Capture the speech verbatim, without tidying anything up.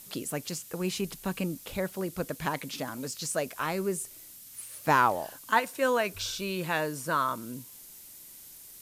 cookies. Like just the way she fucking carefully put the package down was just like, I was foul. I feel like she has, um,